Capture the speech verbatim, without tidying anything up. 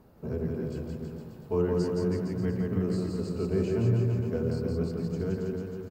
Heritage. For its meticulous restoration, Garrison Wesley Church